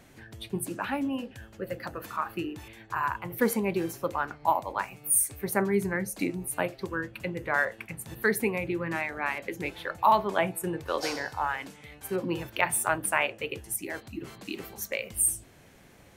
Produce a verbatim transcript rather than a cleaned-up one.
which you can see behind me, with a cup of coffee. Uh, and the first thing I do is flip on all the lights. For some reason, our students like to work in the dark. And so the first thing I do when I arrive is make sure all the lights in the building are on, so that when we have guests on site, they get to see our beautiful, beautiful space.